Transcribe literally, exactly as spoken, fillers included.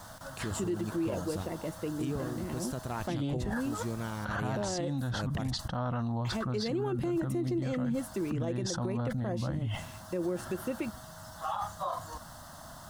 to the degree at which I guess they need them now, questa traccia conclusionaria. But have, is anyone paying attention in history, like in the Great Depression, there were specific